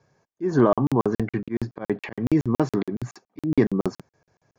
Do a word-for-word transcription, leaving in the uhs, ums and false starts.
Islam was introduced by Chinese Muslims, Indian Muslims.